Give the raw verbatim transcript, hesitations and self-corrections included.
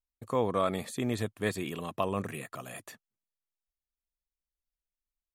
ja kouraani siniset vesi-ilmapallon riekaleet.